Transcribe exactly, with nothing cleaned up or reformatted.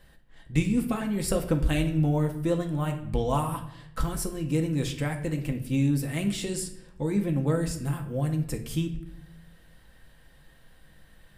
Do you find yourself complaining more, feeling like blah, constantly getting distracted and confused, anxious, or even worse, not wanting to keep